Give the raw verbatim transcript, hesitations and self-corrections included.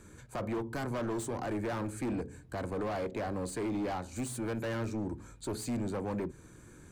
Fabio Carvalho sont arrivés en file. Carvalho a été annoncé il y a juste vingt et un jours, sauf si nous avons des